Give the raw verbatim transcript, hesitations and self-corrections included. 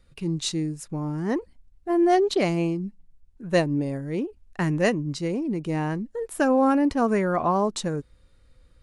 You can choose one, and then Jane, then Mary, and then Jane again, and so on until they are all chosen.